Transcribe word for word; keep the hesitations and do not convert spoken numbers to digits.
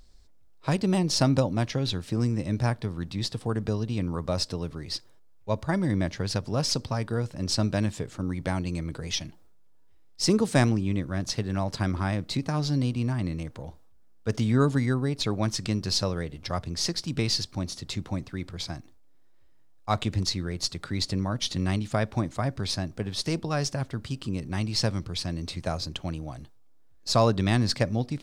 High-demand Sunbelt metros are feeling the impact of reduced affordability and robust deliveries, while primary metros have less supply growth and some benefit from rebounding immigration. Single-family unit rents hit an all-time high of two thousand eighty-nine in April, but the year-over-year rates are once again decelerated, dropping sixty basis points to two point three percent. Occupancy rates decreased in March to ninety-five point five percent, but have stabilized after peaking at ninety-seven percent in two thousand twenty-one. Solid demand has kept multifamily